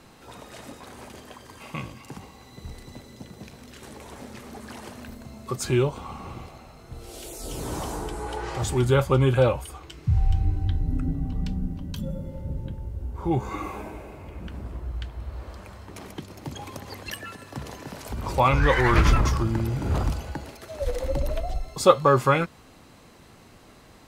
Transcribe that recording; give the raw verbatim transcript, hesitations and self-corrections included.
Hmm. Let's heal. Because we definitely need health. Whew. Climb the origin tree. What's up, bird friend?